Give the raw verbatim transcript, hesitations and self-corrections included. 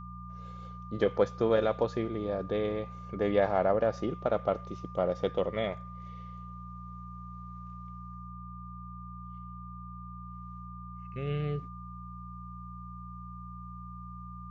yo pues tuve la posibilidad de, de viajar a Brasil para participar a ese torneo. Mm,